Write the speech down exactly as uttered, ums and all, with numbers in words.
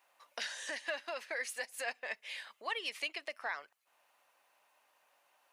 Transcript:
First, that's a, what do you think of the crown?